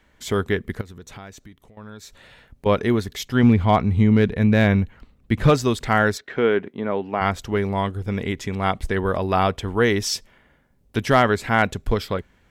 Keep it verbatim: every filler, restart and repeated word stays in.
circuit because of its high-speed corners, but it was extremely hot and humid. And then because those tires could, you know, last way longer than the eighteen laps they were allowed to race, the drivers had to push like